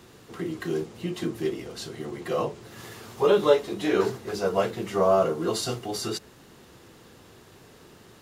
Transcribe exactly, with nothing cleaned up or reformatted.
pretty good YouTube video. So here we go. What I'd like to do is I'd like to draw out a real simple system.